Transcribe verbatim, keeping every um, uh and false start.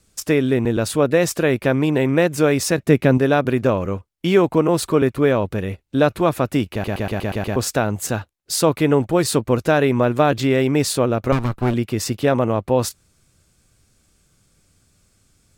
stelle nella sua destra e cammina in mezzo ai sette candelabri d'oro. Io conosco le tue opere, la tua fatica, costanza. So che non puoi sopportare i malvagi e hai messo alla prova quelli che si chiamano apostoli.